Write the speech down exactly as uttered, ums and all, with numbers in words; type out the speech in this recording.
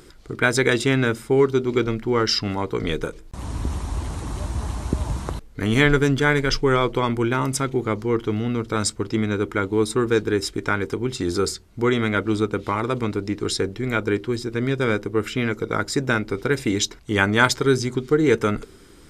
Përplasja ka qenë e fortë duke dëmtuar shumë automjetet. Menjëherë në vend ngjarje ka shkuar autoambulanca ku ka bërë të mundur transportimin e të plagosurve drejt spitalit të Bulqizës. Burime nga bluzat e bardha bën të ditur se dy nga drejtuesit e mjeteve të përfshirë në këtë aksident të trefisht janë jashtë rrezikut për jetën.